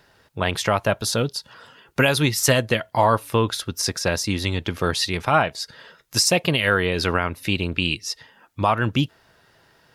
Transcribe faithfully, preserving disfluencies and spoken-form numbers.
Langstroth episodes. But as we said, there are folks with success using a diversity of hives. The second area is around feeding bees. Modern bee